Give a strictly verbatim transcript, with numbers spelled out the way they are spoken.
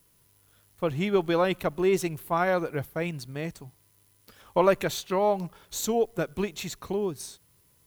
For he will be like a blazing fire that refines metal, or like a strong soap that bleaches clothes.